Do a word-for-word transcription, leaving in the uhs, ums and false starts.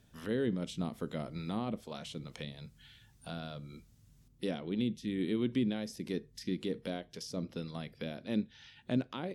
very much not forgotten, not a flash in the pan. Um, yeah, we need to, it would be nice to get, to get back to something like that. And, and I,